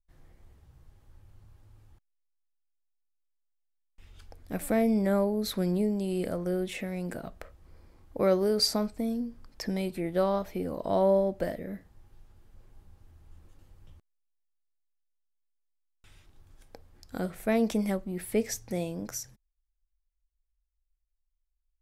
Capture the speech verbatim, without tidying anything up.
A friend knows when you need a little cheering up or a little something to make your doll feel all better. A friend can help you fix things